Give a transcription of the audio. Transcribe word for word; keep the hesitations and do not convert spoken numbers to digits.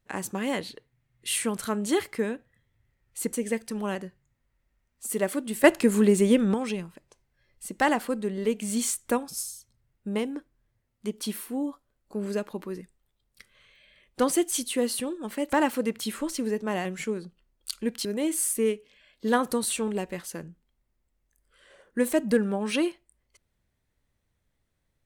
à ce mariage. Je suis en train de dire que c'est exactement là. C'est la faute du fait que vous les ayez mangés, en fait. C'est pas la faute de l'existence même des petits fours qu'on vous a proposés. Dans cette situation, en fait, pas la faute des petits fours si vous êtes mal à la même chose. Le petit déjeuner, c'est l'intention de la personne. Le fait de le manger,